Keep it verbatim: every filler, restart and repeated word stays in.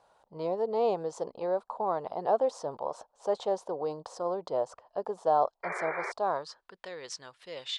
Near the name is an ear of corn and other symbols, such as the winged solar disk, a gazelle, and several stars, but there is no fish.